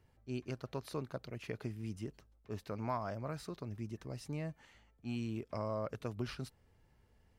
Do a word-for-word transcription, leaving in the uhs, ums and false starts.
И это тот сон, который человек видит. То есть он маэм расут, он видит во сне. И э, это в большинстве